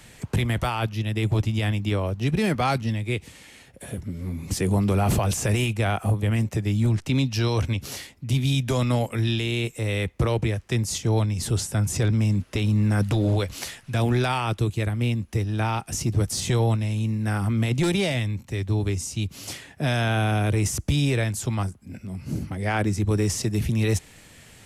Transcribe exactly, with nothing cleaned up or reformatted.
prime pagine dei quotidiani di oggi, prime pagine che secondo la falsariga ovviamente degli ultimi giorni dividono le eh, proprie attenzioni sostanzialmente in due. Da un lato chiaramente la situazione in Medio Oriente, dove si eh, respira, insomma, magari si potesse definire